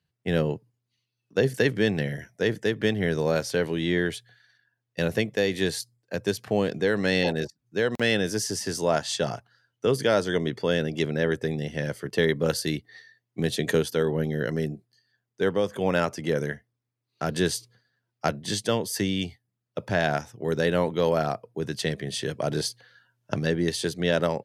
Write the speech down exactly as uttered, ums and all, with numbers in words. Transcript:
you know, they've they've been there. They've they've been here the last several years, and I think they just at this point their man is their man is this is his last shot. Those guys are going to be playing and giving everything they have for Terry Bussey. You mentioned Coach Thurwinger. I mean, they're both going out together. I just I just don't see a path where they don't go out with a championship. I just uh, maybe it's just me. I don't